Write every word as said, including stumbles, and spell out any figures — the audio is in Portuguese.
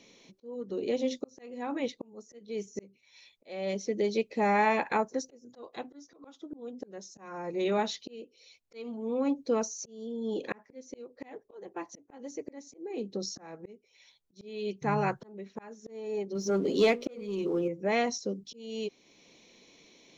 tudo, e a gente consegue realmente, como você disse, eh, se dedicar a outras coisas. Então, é por isso que eu gosto muito dessa área. Eu acho que tem muito, assim, a crescer. Eu quero poder participar desse crescimento, sabe? De estar lá também fazendo, usando. E aquele universo que